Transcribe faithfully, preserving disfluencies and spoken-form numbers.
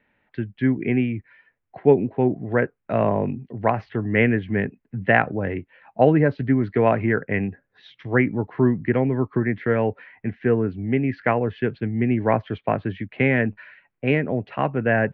to do any quote unquote re- um, roster management that way. All he has to do is go out here and straight recruit, get on the recruiting trail, and fill as many scholarships and many roster spots as you can. And on top of that,